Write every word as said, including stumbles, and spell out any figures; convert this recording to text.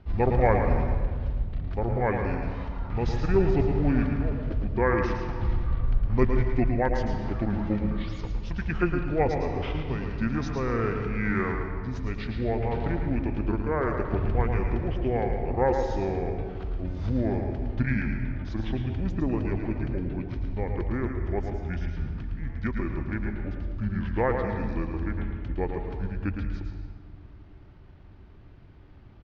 Нормальный. Нормальный. Настрел за тобой попадаешь набить тот максимум, который получится. Все-таки Heavy классная машина, интересная, и единственное, чего она требует от игрока, это понимание того, что раз в три совершенных выстрела необходимо уходить на КД двадцать две секунды. И где-то это время просто переждать или за это время куда-то перекатиться.